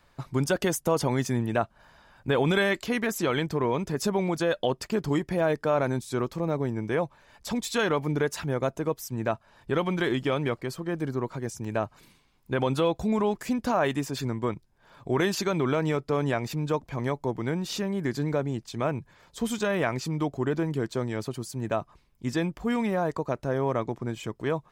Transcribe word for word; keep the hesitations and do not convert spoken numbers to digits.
문자캐스터 정의진입니다. 네, 오늘의 케이비에스 열린 토론 대체복무제 어떻게 도입해야 할까라는 주제로 토론하고 있는데요. 청취자 여러분들의 참여가 뜨겁습니다. 여러분들의 의견 몇 개 소개해드리도록 하겠습니다. 네, 먼저 콩으로 퀸타 아이디 쓰시는 분. 오랜 시간 논란이었던 양심적 병역 거부는 시행이 늦은 감이 있지만 소수자의 양심도 고려된 결정이어서 좋습니다. 이젠 포용해야 할 것 같아요 라고 보내주셨고요.